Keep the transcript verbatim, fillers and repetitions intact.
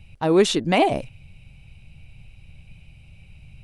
I wish it may.